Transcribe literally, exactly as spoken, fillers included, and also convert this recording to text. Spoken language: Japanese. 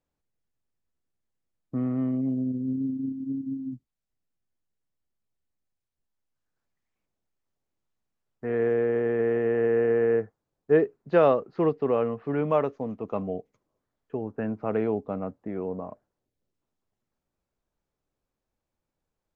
うーん。えー、え、じゃあ、そろそろあの、フルマラソンとかも挑戦されようかなっていうような。